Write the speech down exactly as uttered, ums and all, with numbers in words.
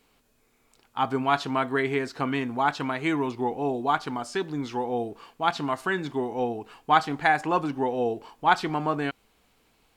I've been watching my gray hairs come in, watching my heroes grow old, watching my siblings grow old, watching my friends grow old, watching past lovers grow old, watching my mother and